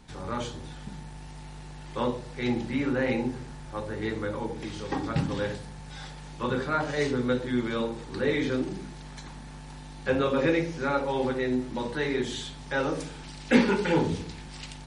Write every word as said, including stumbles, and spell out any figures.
Verrassend. Want in die lijn had de Heer mij ook iets op het hart gelegd, wat ik graag even met u wil lezen. En dan begin ik daarover in Mattheüs elf.